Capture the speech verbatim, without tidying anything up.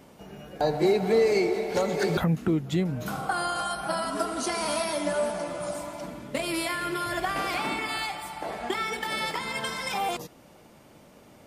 Habibi, come to, come to gym.